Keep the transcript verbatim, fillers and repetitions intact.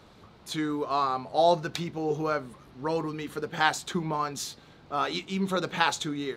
to um, all of the people who have rode with me for the past two months, uh, e even for the past two years.